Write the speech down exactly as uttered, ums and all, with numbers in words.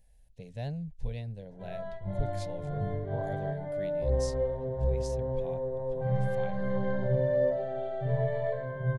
They then put in their lead, quicksilver, or other ingredients and place their pot upon the fire.